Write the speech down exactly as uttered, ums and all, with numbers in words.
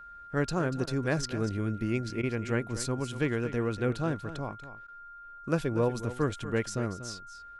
For a time, the two masculine human beings ate and drank with so much vigor that there was no time for talk. Leffingwell was the first to break silence.